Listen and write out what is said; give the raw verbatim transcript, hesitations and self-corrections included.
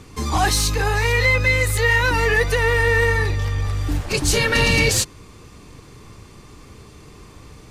Aşkı elimizle ördük, içime iş